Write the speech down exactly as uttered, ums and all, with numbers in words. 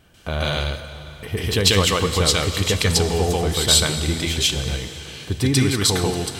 Uh, James, James rightly points out, could you get a more Volvo sounding dealership name? The dealer is called